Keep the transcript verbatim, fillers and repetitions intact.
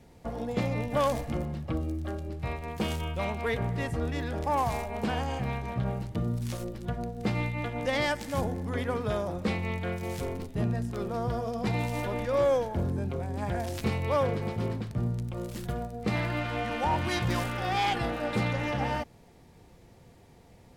Don't break this little heart of mine. There's no greater love than this love of yours and mine. Whoa. You walk with your head in the sky.